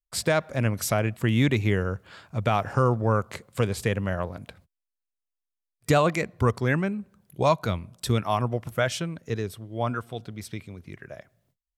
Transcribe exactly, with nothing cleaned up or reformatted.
step, and I'm excited for you to hear about her work for the state of Maryland. Delegate Brooke Lierman, welcome to An Honorable Profession. It is wonderful to be speaking with you today.